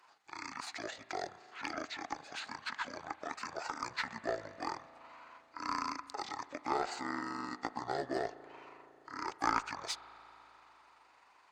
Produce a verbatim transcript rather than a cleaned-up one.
לפתוח אותם, שאלות שאתם חושבים שקשורים לפרקים אחרים שדיברנו בהם. אז אני פותח את הפינה הבאה, הפרק עם